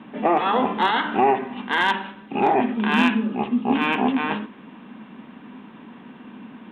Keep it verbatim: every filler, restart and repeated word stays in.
Mau? Ah? Ah? Ah? Ah? Ah?